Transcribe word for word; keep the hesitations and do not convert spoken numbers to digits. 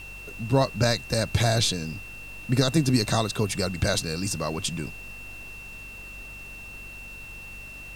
brought back that passion, because I think to be a college coach, you got to be passionate at least about what you do.